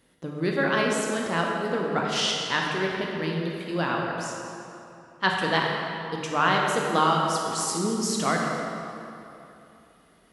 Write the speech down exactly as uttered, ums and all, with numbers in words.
The river ice went out with a rush after it had rained a few hours. After that, the drives of logs were soon started.